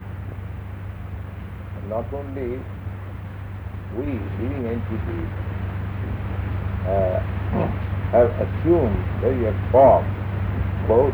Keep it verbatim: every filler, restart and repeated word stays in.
And not only we, living entities, uh, have assumed various forms, both